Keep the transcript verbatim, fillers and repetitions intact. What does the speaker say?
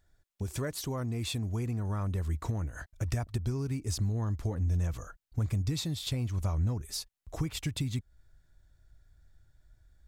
With threats to our nation waiting around every corner, adaptability is more important than ever. When conditions change without notice, quick strategic